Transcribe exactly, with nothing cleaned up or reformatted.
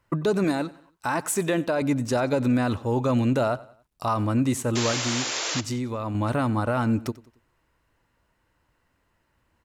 ಗುಡ್ಡದ ಮ್ಯಾಲ್ ಆಕ್ಸಿಡೆಂಟ್ ಆಗಿದ್ದ ಜಾಗದ ಮ್ಯಾಲ್ ಹೋಗ ಮುಂದ ಆ ಮಂದಿ ಸಲುವಾಗಿ ಜೀವ ಮರ ಮರ ಅಂತು.